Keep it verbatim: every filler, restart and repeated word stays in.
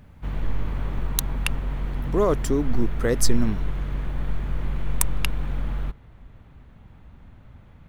Brɔɔtoo gu prɛte no mu.